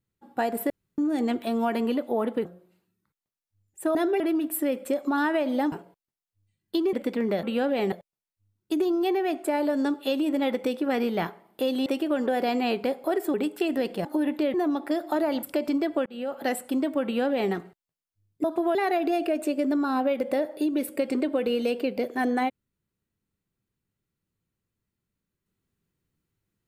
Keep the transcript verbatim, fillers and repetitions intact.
പരിസരത്ത് നിന്ന് തന്നെ എങ്ങോട്ടെങ്കിലും ഓടിപ്പോയി. സോ നമ്മളിവിടെ മിക്സ് വെച്ച് മാവെല്ലാം ഇനി എടുത്തിട്ടുണ്ട്. പൊടിയോ വേണം. ഇതിങ്ങനെ വെച്ചാലൊന്നും എലി ഇതിനടുത്തേക്ക് വരില്ല. എലിയിലേക്ക് കൊണ്ടുവരാനായിട്ട് ഒരു സുടി ചെയ്തു വെക്കാം. ഉരുട്ടി നമുക്ക് ഒരു ബിസ്ക്കറ്റിന്റെ പൊടിയോ റസ്കിന്റെ പൊടിയോ വേണം. ഉപ്പ് പോലെ റെഡിയാക്കി വെച്ചേക്കുന്ന മാവ് എടുത്ത് ഈ ബിസ്ക്കറ്റിന്റെ പൊടിയിലേക്ക് ഇട്ട് നന്നായി